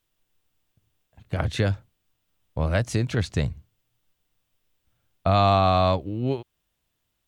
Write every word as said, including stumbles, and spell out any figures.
Gotcha. Well, that's interesting. Uh, w-